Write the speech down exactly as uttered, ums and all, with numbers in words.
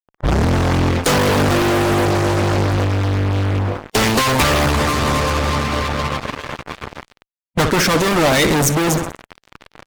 doctor Sajal Roy SBS